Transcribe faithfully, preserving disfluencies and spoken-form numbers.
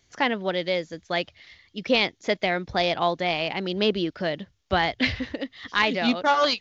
It's kind of what it is. It's like you can't sit there and play it all day. I mean, maybe you could, but I don't. You probably